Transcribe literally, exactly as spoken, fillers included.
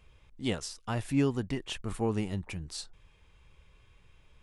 Yes, I feel the ditch before the entrance.